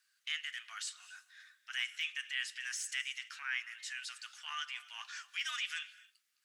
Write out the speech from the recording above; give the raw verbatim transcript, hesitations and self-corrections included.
ended in Barcelona. But I think that there's been a steady decline in terms of the quality of ball. We don't even